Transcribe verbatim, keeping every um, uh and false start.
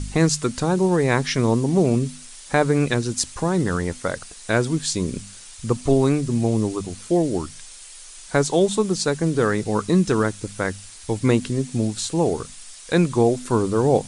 hence the tidal reaction on the Moon having as its primary effect, as we've seen, the pulling the Moon a little forward, has also the secondary or indirect effect of making it move slower and go further off.